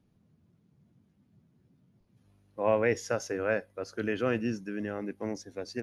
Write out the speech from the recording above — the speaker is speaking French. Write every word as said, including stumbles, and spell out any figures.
Ah ouais, ça c'est vrai. Parce que les gens ils disent devenir indépendant c'est facile.